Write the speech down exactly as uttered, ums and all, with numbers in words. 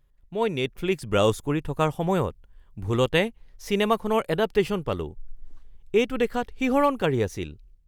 মই Netflix browse কৰি থকাৰ সময়ত ভুলতে চিনেমাখনৰ এডাপটেশ্যন পালোঁ। এইটো দেখাত শিহৰণকাৰী আছিল!